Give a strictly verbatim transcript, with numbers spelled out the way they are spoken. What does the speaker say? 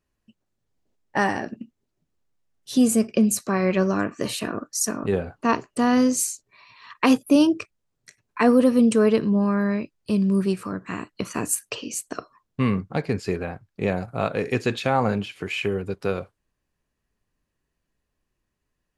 um he's like, inspired a lot of the show. So Yeah. that does, I think I would have enjoyed it more in movie format if that's the case, though. Hmm, I can see that. Yeah, uh, it- it's a challenge for sure that the